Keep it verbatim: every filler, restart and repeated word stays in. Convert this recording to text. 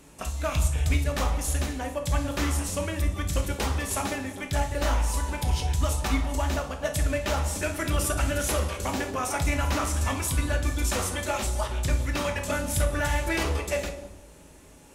Cause me no want me see me life up on the pieces. So me live with some people this and me live with like the last. With me push, plus people wonder what that's in my class. Them for know say under the sun, from the past I can't have class. And me still I do this just because what? Them for know the band supply me with it.